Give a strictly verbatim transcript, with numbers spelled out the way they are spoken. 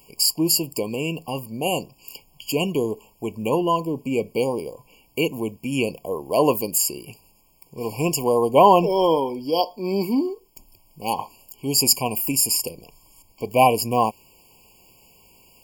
exclusive domain of men. Gender would no longer be a barrier. It would be an irrelevancy. A little hint of where we're going. Oh, yep, mm-hmm. Now, here's his kind of thesis statement. But that is not